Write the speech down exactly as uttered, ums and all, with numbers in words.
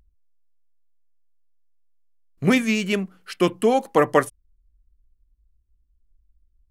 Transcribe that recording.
Мы видим, что ток пропорциональный